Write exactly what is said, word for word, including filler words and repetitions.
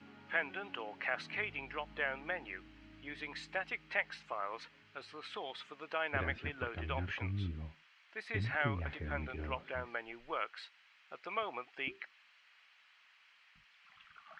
Pendant or cascading drop-down menu using static text files as the source for the dynamically loaded options. This is how a dependent drop-down menu works. At the moment, the